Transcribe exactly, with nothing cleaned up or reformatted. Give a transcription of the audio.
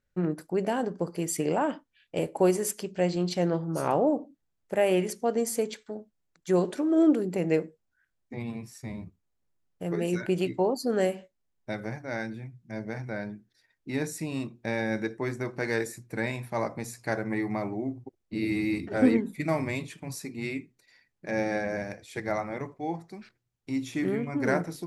muito cuidado, porque, sei lá, é, coisas que pra gente é normal, pra eles podem ser, tipo, de outro mundo, entendeu? Sim, sim. É Pois meio é, e- perigoso, né? é verdade, é verdade. E assim, é, depois de eu pegar esse trem, falar com esse cara meio maluco, e aí finalmente consegui, é, chegar lá no aeroporto e tive uma grata Uhum.